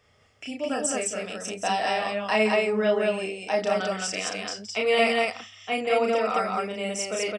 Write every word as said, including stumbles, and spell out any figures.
People that say Freemasonry bad, I don't, I, I really, I don't, I don't understand. understand. I mean, I, I, I know I what know their argument is, but it,